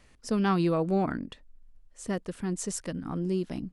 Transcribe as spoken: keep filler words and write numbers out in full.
So now you are warned, said the Franciscan on leaving.